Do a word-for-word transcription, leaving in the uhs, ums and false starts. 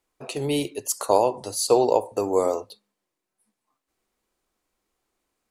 In alchemy it's called the soul of the world.